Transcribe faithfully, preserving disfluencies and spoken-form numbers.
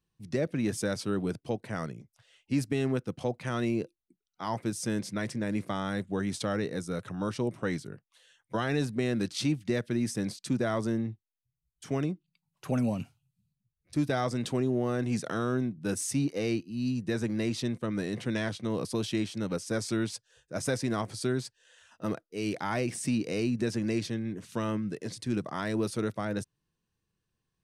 deputy assessor with Polk County. He's been with the Polk County office since nineteen ninety-five, where he started as a commercial appraiser. Brian has been the chief deputy since two thousand twenty? twenty-one. two thousand twenty-one. He's earned the C A E designation from the International Association of Assessors, Assessing Officers, um, a I C A designation from the Institute of Iowa Certified